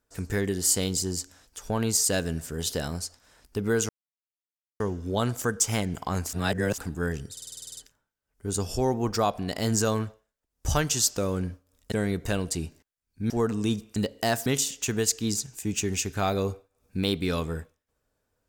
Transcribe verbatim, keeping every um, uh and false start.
compared to the Saints' twenty-seven first downs. The Bears were one for ten on third conversions. There was a horrible drop in the end zone, punches thrown during a penalty. Word leaked into F. Mitch Trubisky's future in Chicago may be over.